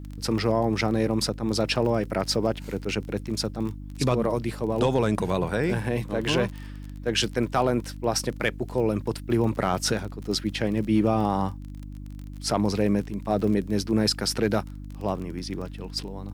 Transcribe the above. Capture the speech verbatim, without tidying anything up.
Som Joaom Janeirom sa tam začalo aj pracovať, pretože predtým sa tam iba skôr oddychovalo. Dovolenkovalo, hej? hej uh-huh. takže, takže ten talent vlastne prepukol len pod vplyvom práce, ako to zvyčajne býva a samozrejme tým pádom je dnes Dunajská Streda hlavný vyzývateľ Slovana.